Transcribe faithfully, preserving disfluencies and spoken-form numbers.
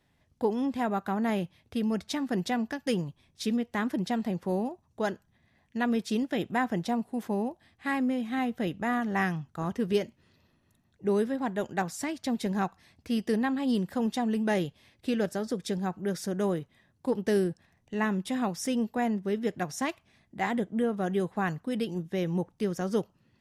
Cũng theo báo cáo này, thì một trăm phần trăm các tỉnh, chín mươi tám phần trăm thành phố, quận, năm mươi chín phẩy ba phần trăm khu phố, hai mươi hai phẩy ba làng có thư viện. Đối với hoạt động đọc sách trong trường học, thì từ năm hai nghìn không trăm lẻ bảy, khi luật giáo dục trường học được sửa đổi, cụm từ làm cho học sinh quen với việc đọc sách đã được đưa vào điều khoản quy định về mục tiêu giáo dục.